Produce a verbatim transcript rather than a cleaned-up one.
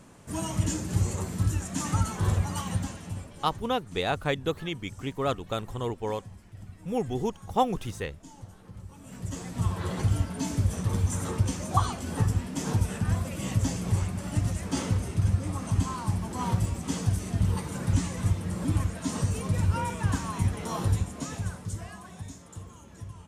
আপোনাক বেয়া খাদ্যখিনি বিক্ৰী কৰা দোকানখনৰ ওপৰত মোৰ বহুত খং উঠিছে।